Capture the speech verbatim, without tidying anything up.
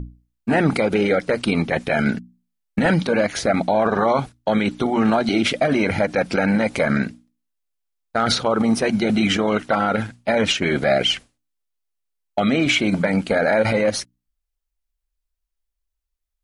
Nem kevés a tekintetem. Nem törekszem arra, ami túl nagy és elérhetetlen nekem. százharmincegyedik Zsoltár, első vers. A mélységben kell elhelyezkedni,